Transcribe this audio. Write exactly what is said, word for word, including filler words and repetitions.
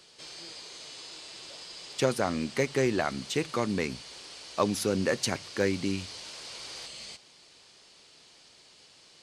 Cho rằng cái cây làm chết con mình, ông Xuân đã chặt cây đi.